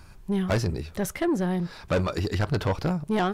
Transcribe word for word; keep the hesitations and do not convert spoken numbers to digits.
Ja. Weiß ich nicht. Das kann sein. Weil ich, ich habe eine Tochter. Ja.